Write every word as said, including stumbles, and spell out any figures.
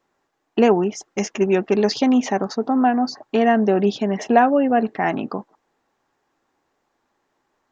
Lewis escribió que los jenízaros otomanos eran de origen eslavo y balcánico.